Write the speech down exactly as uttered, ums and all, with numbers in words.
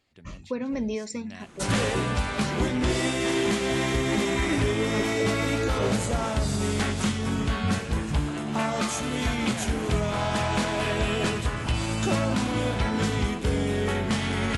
Fueron vendidos en Japón.